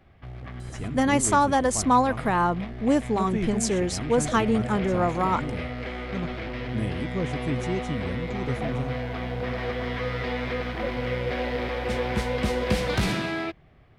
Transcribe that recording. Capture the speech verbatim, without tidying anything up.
Then I saw that a smaller crab with long pincers was hiding under a rock.